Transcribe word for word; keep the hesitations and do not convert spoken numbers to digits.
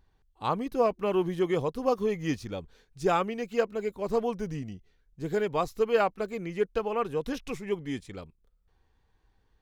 আমি তো আপনার অভিযোগে হতবাক হয়ে গিয়েছিলাম যে আমি নাকি আপনাকে কথা বলতে দিইনি, যেখানে বাস্তবে আপনাকে নিজেরটা বলার যথেষ্ট সুযোগ দিয়েছিলাম।